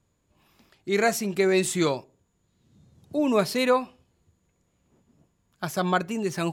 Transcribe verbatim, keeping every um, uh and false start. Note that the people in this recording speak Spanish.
Y Racing que venció uno a cero a San Martín de San Juan.